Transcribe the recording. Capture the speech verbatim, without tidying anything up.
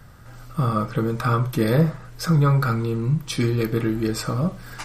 어, 그러면 다 함께 성령 강림 주일 예배를 위해서